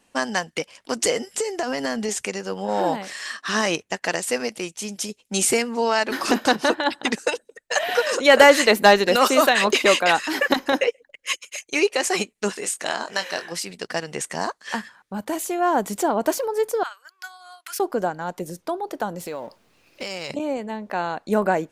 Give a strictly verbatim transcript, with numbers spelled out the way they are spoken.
まんなんて、もう全然ダメなんですけれども、はい。はい。だからせめていちにちにせんぼ歩こうと思ってる。いや、大事です、大事です。の、小さい目標から。ゆいかさんどうですか？なんかご趣味とかあるんですか？あ、私は、実は私も実は運動不足だなってずっと思ってたんですよ。ええ、で、なんかヨガ行っ